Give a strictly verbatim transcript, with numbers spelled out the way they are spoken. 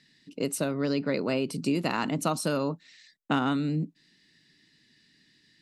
it's a really great way to do that. It's also, um,